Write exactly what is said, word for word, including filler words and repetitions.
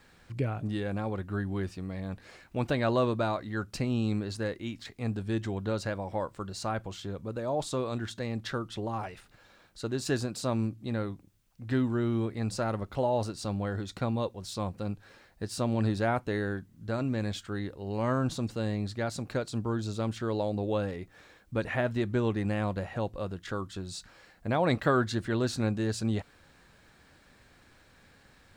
got. Yeah, and I would agree with you, man. One thing I love about your team is that each individual does have a heart for discipleship, but they also understand church life. So this isn't some, you know, guru inside of a closet somewhere who's come up with something. It's someone who's out there, done ministry, learned some things, got some cuts and bruises, I'm sure, along the way, but have the ability now to help other churches. And I want to encourage you, if you're listening to this and you